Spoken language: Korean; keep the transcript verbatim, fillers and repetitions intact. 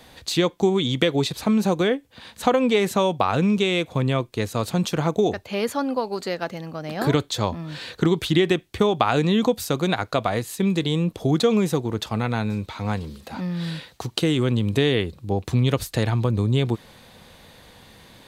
지역구 이백오십삼 석을 서른 개에서 사십 개의 권역에서 선출하고 그러니까 대선거구제가 되는 거네요. 그렇죠. 음. 그리고 비례대표 사십칠 석은 아까 말씀드린 보정의석으로 전환하는 방안입니다. 음. 국회의원님들 뭐 북유럽 스타일 한번 논의해 보